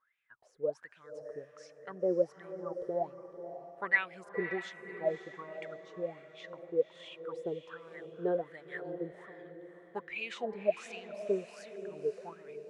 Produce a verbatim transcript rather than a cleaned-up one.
was the consequence, and there was no more playing, for now his condition began to draw to a change, of which, for some time, none of them had even thought. The patient had seemed so soon recovering,